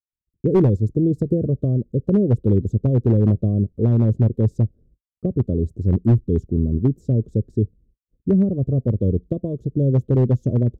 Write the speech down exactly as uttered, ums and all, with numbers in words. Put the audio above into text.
Ja yleisesti niissä kerrotaan, että Neuvostoliitossa tauti leimataan lainausmerkeissä kapitalistisen yhteiskunnan vitsaukseksi, ja harvat raportoidut tapaukset Neuvostoliitossa ovat